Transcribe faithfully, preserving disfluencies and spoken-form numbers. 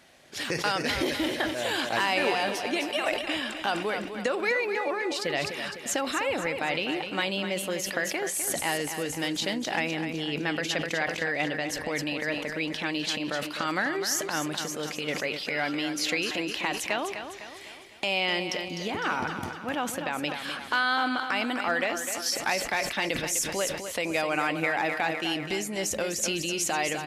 Um, I, uh, you knew it. Um, we're, though wearing no orange today. So hi, everybody. My name is Liz Kirkus. As was mentioned, I am the Membership Director and Events Coordinator at the Greene County Chamber of Commerce, um, which is located right here on Main Street in Catskill. And yeah, what else about me? Um, I'm an artist. I've got kind of a split thing going on here. I've got the business O C D side of